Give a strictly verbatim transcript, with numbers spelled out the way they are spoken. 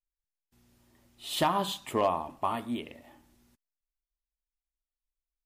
Shastra 八页